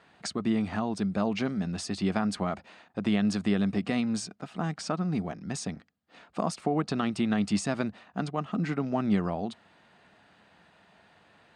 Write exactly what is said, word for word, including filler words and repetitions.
were being held in Belgium in the city of Antwerp. At the end of the Olympic Games, the flag suddenly went missing. Fast forward to nineteen ninety-seven, and one hundred and one-year-old